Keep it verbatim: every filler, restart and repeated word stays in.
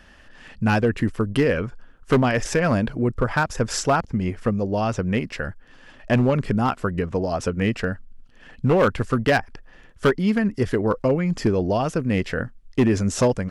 neither to forgive, for my assailant would perhaps have slapped me from the laws of nature, and one cannot forgive the laws of nature, nor to forget, for even if it were owing to the laws of nature, it is insulting